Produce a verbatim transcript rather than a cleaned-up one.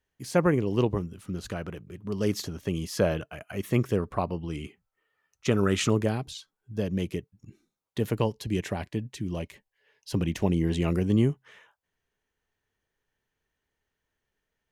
separating it a little bit from this guy, but it, it relates to the thing he said. I, I think there are probably generational gaps that make it difficult to be attracted to like somebody twenty years younger than you.